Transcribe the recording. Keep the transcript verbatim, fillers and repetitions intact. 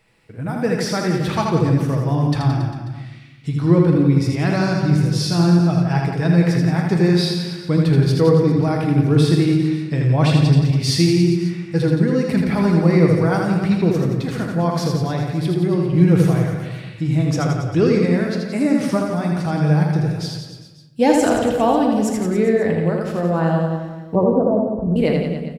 And I've been excited to talk with him for a long time. He grew up in Louisiana. He's the son of academics and activists, went to a historically black university in Washington, D C It's a really compelling way of rallying people from different walks of life. He's a real unifier. He hangs out with billionaires and frontline climate activists. Yes, after following his career and work for a while, what was it like to meet him?